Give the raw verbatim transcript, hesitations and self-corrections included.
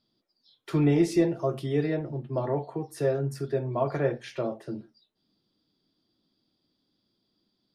Tunesien, Algerien und Marokko zählen zu den Maghreb-Staaten.